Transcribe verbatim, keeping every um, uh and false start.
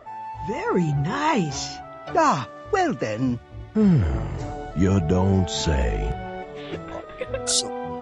Very nice. Ah, well then. Hmm, you don't say.